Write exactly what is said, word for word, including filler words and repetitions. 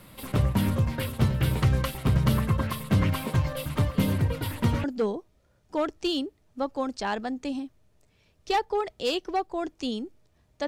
कोण दो, कोण तीन व कोण चार बनते हैं। क्या कोण एक व कोण तीन